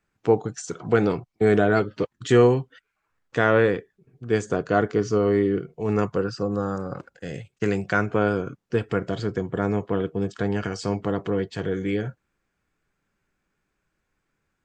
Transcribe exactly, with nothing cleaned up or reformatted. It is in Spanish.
Poco extra. Bueno, mi horario actual. Yo cabe destacar que soy una persona eh, que le encanta despertarse temprano por alguna extraña razón para aprovechar el día.